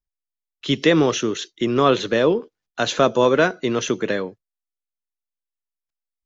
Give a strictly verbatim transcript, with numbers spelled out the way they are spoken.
Qui té mossos i no els veu, es fa pobre i no s'ho creu.